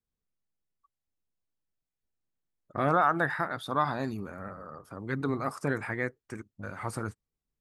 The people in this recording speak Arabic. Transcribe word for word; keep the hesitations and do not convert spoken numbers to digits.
اه لا، عندك حق بصراحة يعني. آه، فبجد من أخطر الحاجات اللي حصلت